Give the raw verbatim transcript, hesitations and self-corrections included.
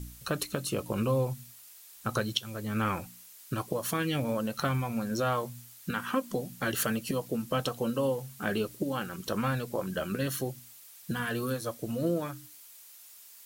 katikati ya kondoo akajichanganya nao na kuwafanya waone kama mwenzao, na hapo alifanikiwa kumpata kondoo aliyekuwa anamtamani kwa muda mrefu na aliweza kumuua